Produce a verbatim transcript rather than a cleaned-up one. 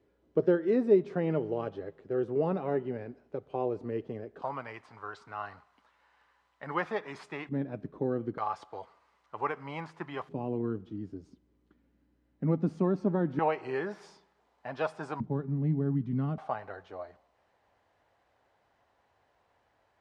But there is a train of logic. There is one argument that Paul is making that culminates in verse nine. And with it, a statement at the core of the gospel of what it means to be a follower of Jesus. And what the source of our joy is, and just as importantly, where we do not find our joy.